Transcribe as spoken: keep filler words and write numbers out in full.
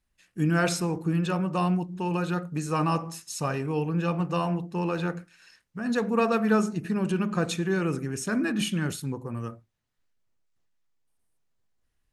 Üniversite okuyunca mı daha mutlu olacak? Bir zanaat sahibi olunca mı daha mutlu olacak? Bence burada biraz ipin ucunu kaçırıyoruz gibi. Sen ne düşünüyorsun bu konuda?